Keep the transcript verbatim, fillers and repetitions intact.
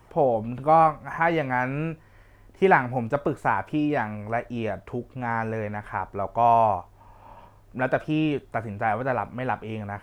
ผมก็ถ้าอย่างนั้นที่หลังผมจะปรึกษาพี่อย่างละเอียดทุกงานเลยนะครับแล้วก็แล้วแต่พี่ตัดสินใจว่าจะรับไม่รับเองนะ